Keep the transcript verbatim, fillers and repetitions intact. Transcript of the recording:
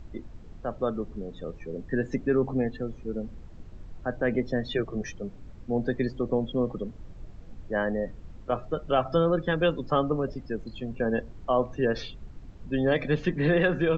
kitaplar da okumaya çalışıyorum. Klasikleri okumaya çalışıyorum. Hatta geçen şey okumuştum. Monte Cristo Kontu'nu okudum. Yani rafta, raftan alırken biraz utandım açıkçası. Çünkü hani altı yaş dünya klasikleri yazıyor.